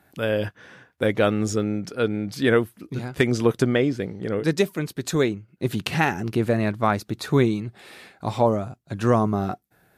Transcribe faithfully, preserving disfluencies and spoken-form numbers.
their their guns, and and you know yeah. things looked amazing. You know, the difference between, if you can give any advice between a horror, a drama,